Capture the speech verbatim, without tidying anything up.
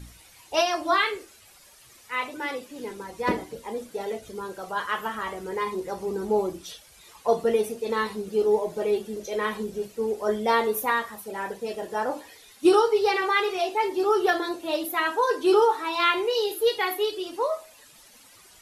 Ewan adimani fina majala fi anis jaalatti man qaba arra haada mana hin qabu namoji obboleessi cinaa hin jiru obboleettiin cinaa hin jirtu ollaan isaa kasilaa dhufee gargaaru jiru biyya namaani beekan jiru yaman keessaafuu jiru hayaanni isii tasiitiifu